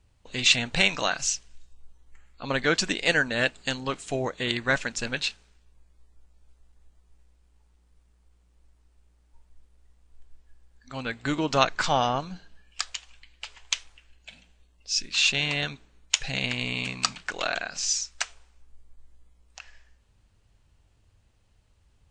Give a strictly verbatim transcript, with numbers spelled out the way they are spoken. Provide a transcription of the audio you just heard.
a champagne glass. I'm going to go to the internet and look for a reference image. I'm going to google dot com. Let's see, champagne glass.